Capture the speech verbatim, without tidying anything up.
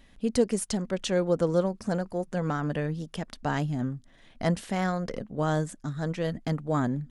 He took his temperature with a little clinical thermometer he kept by him and found it was one hundred and one.